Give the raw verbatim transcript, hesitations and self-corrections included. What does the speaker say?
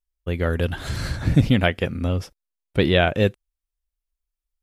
guarded. You're not getting those. But yeah, it